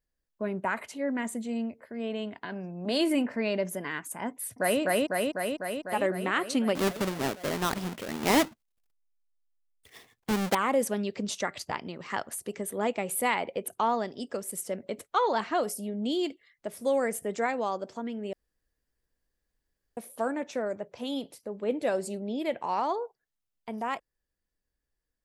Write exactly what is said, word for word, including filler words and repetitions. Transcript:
going back to your messaging, creating amazing creatives and assets, right? Right, right, right, right, that are right, matching right, what you're putting out there, not hindering it. And that is when you construct that new house. Because like I said, it's all an ecosystem. It's all a house. You need the floors, the drywall, the plumbing, the, the furniture, the paint, the windows. You need it all. And that